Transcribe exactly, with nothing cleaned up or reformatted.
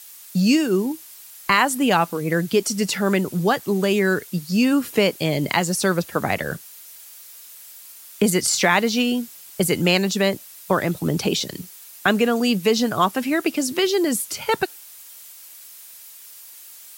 You, as the operator, get to determine what layer you fit in as a service provider. Is it strategy? Is it management or implementation? I'm going to leave vision off of here because vision is typical.